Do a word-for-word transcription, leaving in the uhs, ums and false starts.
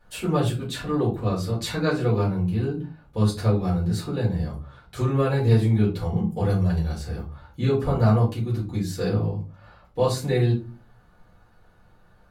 술 마시고 차를 놓고 와서 차 가지러 가는 길 버스 타고 가는데 설레네요. 둘만의 대중교통 오랜만이라서요. 이어폰 나눠 끼고 듣고 있어요. 버스 내릴